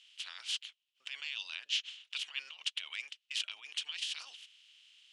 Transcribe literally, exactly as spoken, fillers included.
task, they may allege that my not going is owing to myself.